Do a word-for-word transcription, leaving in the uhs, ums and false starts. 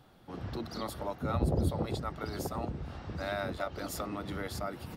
tudo que nós colocamos, principalmente na preleção, né, já pensando no adversário que